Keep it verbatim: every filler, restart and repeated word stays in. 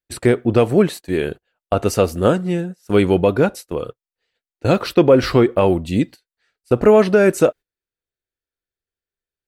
удовольствие от осознания своего богатства. Так что большой аудит сопровождается